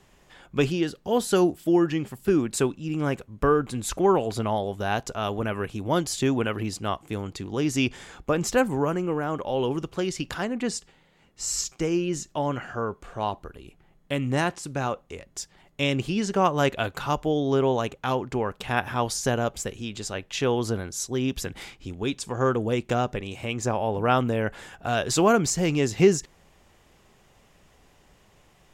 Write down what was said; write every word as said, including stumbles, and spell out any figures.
But he is also foraging for food, so eating like birds and squirrels and all of that uh, whenever he wants to, whenever he's not feeling too lazy. But instead of running around all over the place, he kind of just stays on her property. And that's about it. And he's got like a couple little like outdoor cat house setups that he just like chills in and sleeps, and he waits for her to wake up and he hangs out all around there. Uh, so what I'm saying is his